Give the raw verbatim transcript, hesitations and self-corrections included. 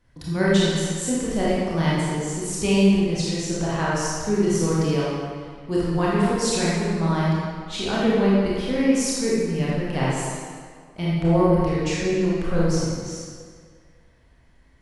Merchant's sympathetic glances sustained the mistress of the house through this ordeal. With wonderful strength of mind, she underwent the curious scrutiny of her guests, and bore with their trivial prosings.